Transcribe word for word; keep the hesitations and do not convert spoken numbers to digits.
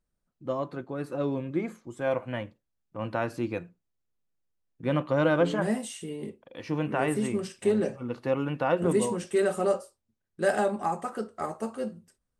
ده قطر كويس أوي ونضيف وسعره حنين، لو أنت عايز تيجي كده. جينا القاهرة يا باشا. ماشي. شوف أنت عايز مفيش إيه، يعني شوف مشكلة. الاختيار اللي أنت عايزه يبقى مفيش هو. مشكلة خلاص. لا، أم- أعتقد أعتقد